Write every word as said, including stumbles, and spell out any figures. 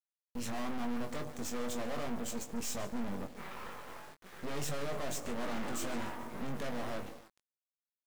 isa, anna mulle kätte see osa varandusest, mis saab minule. Ja isa jagaski varanduse nende vahel.